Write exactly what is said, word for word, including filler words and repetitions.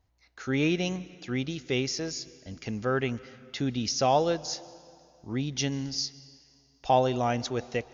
creating three D faces and converting two D solids, regions, polylines with thick